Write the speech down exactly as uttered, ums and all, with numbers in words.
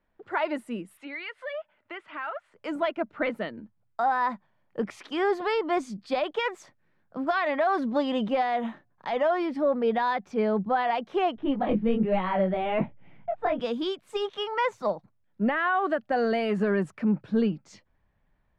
Privacy. Seriously? This house is like a prison. Uh, excuse me, Miss Jenkins? I've got a nosebleed again. I know you told me not to, but I can't keep my finger out of there. It's like a heat-seeking missile. Now that the laser is complete,